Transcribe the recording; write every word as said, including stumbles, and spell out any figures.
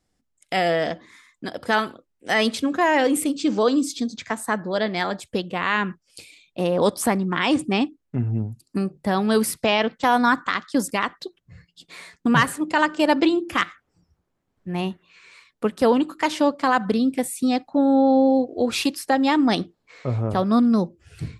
Não, porque ela- a gente nunca incentivou o instinto de caçadora nela de pegar é, outros animais, né? Uhum. Então eu espero que ela não ataque os gatos, no máximo que ela queira brincar, né? Porque o único cachorro que ela brinca assim é com o, o Shih Tzu da minha mãe, que é o Aham. Nunu.